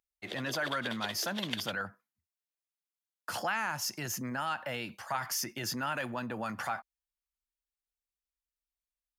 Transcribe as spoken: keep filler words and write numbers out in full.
And as I wrote in my Sunday newsletter, class is not a proxy, is not a one-to-one proxy